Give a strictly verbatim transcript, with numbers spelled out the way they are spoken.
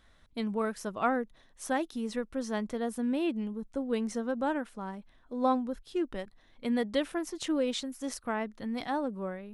In works of art, Psyche is represented as a maiden with the wings of a butterfly, along with Cupid, in the different situations described in the allegory.